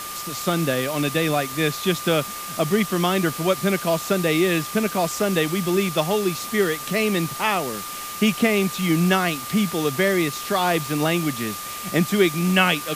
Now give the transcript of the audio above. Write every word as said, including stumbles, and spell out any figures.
Sunday on a day like this. Just a, a brief reminder for what Pentecost Sunday is. Pentecost Sunday, we believe the Holy Spirit came in power. He came to unite people of various tribes and languages and to ignite a